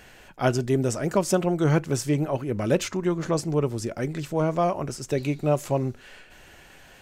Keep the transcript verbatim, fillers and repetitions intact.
also dem das Einkaufszentrum gehört, weswegen auch ihr Ballettstudio geschlossen wurde, wo sie eigentlich vorher war. Und es ist der Gegner von